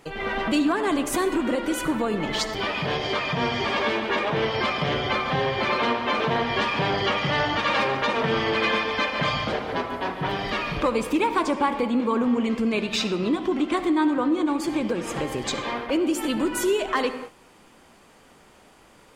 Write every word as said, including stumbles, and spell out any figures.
De Ioan Alexandru Brătescu Voinești. Povestirea face parte din volumul Întuneric și Lumină, publicat în anul o mie nouă sute doisprezece. În distribuție ale...